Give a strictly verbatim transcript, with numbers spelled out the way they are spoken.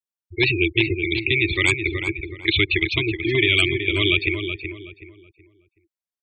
Tõsiselt pisutavad kinnisvaraettevõtted, kes otsivad samuti üürielamuid ja vallasid.